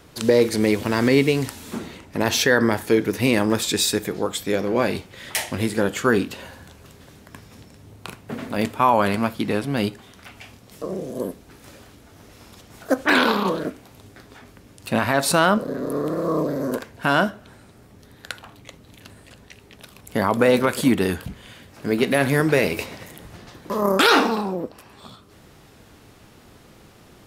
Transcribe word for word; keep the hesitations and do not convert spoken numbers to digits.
begs me when I'm eating and I share my food with him. Let's just see if it works the other way when he's got a treat. Let me paw at him like he does me. Can I have some? Huh? Here, I'll beg like you do. Let me get down here and beg.